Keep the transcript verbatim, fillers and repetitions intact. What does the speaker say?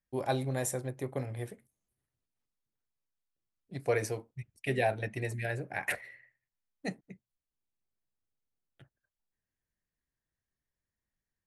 ¿Tú alguna vez te has metido con un jefe? Y por eso que ya le tienes miedo a eso. Ah,